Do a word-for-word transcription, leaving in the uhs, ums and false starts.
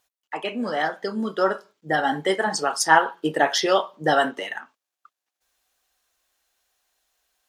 Aquest model té un motor davanter transversal i tracció davantera.